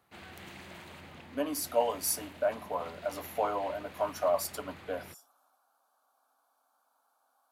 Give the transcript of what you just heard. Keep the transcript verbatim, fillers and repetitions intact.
Many scholars see Banquo as a foil and a contrast to Macbeth.